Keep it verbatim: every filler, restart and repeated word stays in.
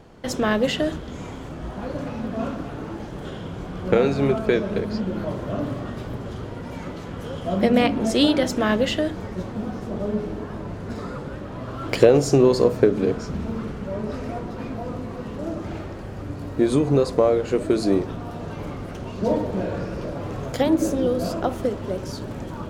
Das Magische? Hören Sie mit Feldplex. Bemerken Sie das Magische? Grenzenlos auf Feldplex. Wir suchen das Magische für Sie. Grenzenlos auf Feldplex.